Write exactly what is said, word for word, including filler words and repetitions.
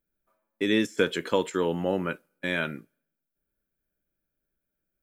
it is such a cultural moment, and